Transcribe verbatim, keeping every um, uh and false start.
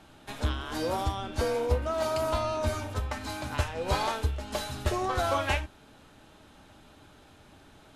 I want to know. I want to know.